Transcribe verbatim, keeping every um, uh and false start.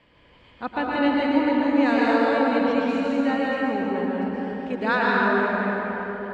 appartenente come lui alla O N G Solidarity Movement, che da anni